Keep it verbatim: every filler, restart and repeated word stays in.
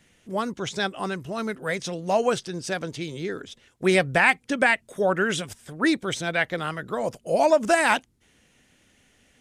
one percent unemployment rates, the lowest in seventeen years. We have back-to-back quarters of three percent economic growth. All of that